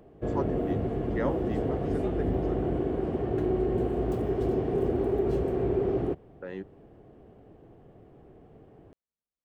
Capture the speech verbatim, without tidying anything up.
só de vídeo, que é ao vivo, mas você não tem como saber. Tem